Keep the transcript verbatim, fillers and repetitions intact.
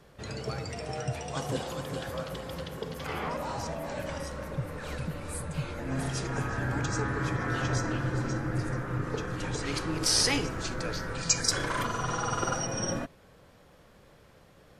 It makes me insane. She does.